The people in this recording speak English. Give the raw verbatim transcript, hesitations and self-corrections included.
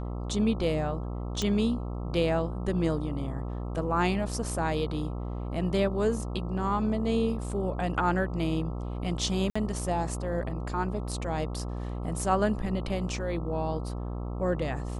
Jimmie Dale, Jimmie Dale the Millionaire, the Lion of Society, and there was ignominy for an honored name, and shame and disaster, and convict stripes, and sullen penitentiary walls, or death.